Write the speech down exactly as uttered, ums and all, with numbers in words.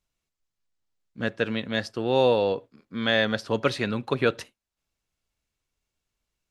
Me, termi- me estuvo, me, me estuvo persiguiendo un coyote.